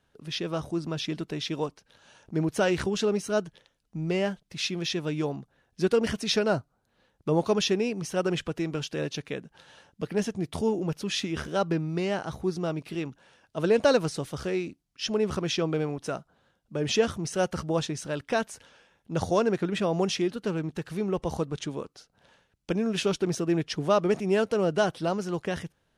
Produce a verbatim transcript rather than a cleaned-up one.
ושבע אחוז מהשאילתות הישירות. ממוצע האיחור של המשרד, מאה תשעים ושבע יום. זה יותר מחצי שנה. במקום השני, משרד המשפטים בראשות איילת שקד. בכנסת ניתחו ומצאו שאיחרה ב-מאה אחוז מהמקרים, אבל היא ענתה לבסוף, אחרי שמונים וחמישה יום בממוצע. בהמשך, משרד התחבורה של ישראל כץ, נכון, הם מקבלים שם המון שאילתות, אבל הם מתעכבים לא פחות בתשובות. פנינו לשלושת המשרדים לתשובה, באמת עניין אותנו לדעת למה זה לוקח את